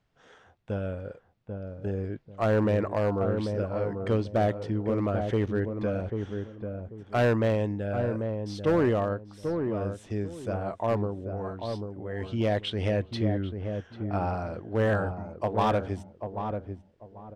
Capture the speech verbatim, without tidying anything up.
the the Iron Man armor uh, goes back to one of my favorite uh, uh, Iron Man uh, Iron Man story arcs. Was his uh, Armor Wars, where he actually had to uh, wear a lot of his a lot of his a lot of